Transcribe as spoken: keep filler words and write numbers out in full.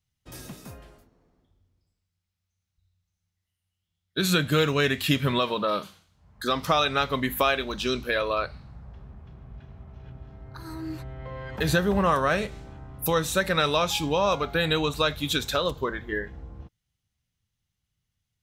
This is a good way to keep him leveled up, because I'm probably not going to be fighting with Junpei a lot. Um. Is everyone alright? For a second I lost you all, but then it was like you just teleported here.